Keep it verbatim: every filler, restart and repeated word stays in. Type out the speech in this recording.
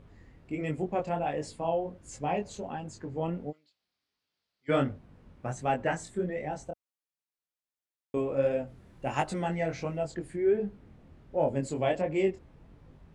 gegen den Wuppertaler S V zwei zu eins gewonnen. Und Jörn, was war das für eine erste? Also, äh, da hatte man ja schon das Gefühl, oh, wenn es so weitergeht,